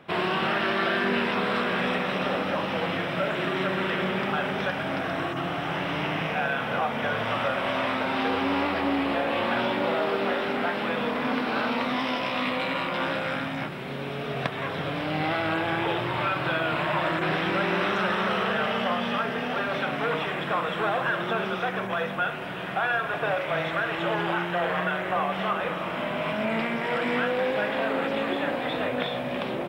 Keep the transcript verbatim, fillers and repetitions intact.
And the third placeman, it's all lapped over on that far side.